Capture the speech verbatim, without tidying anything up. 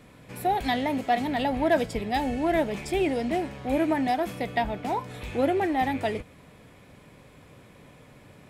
So நல்லா இங்கே பாருங்கள், நல்லா ஊற வச்சுருங்க. ஊற வச்சு இது வந்து ஒரு மணி நேரம் செட் ஆகட்டும். ஒரு மணி நேரம் கழி